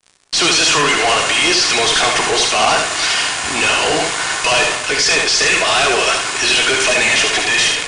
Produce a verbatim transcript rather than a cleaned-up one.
So is this where we want to be? Is it the most comfortable spot? No. But, like I said, the state of Iowa is in a good financial condition.